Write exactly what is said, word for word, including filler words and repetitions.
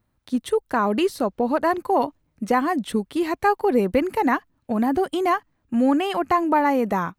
ᱠᱤᱪᱷᱩ ᱠᱟᱹᱣᱰᱤ ᱥᱚᱯᱚᱦᱚᱫᱼᱟᱱ ᱠᱚ ᱡᱟᱦᱟᱸ ᱡᱷᱩᱸᱠᱤ ᱦᱟᱛᱟᱣ ᱠᱚ ᱨᱮᱵᱮᱱ ᱠᱟᱱᱟ ᱚᱱᱟ ᱫᱚ ᱤᱧᱟᱹᱜ ᱢᱚᱱᱮᱭ ᱚᱴᱟᱝ ᱵᱟᱲᱟᱭ ᱮᱫᱟ ᱾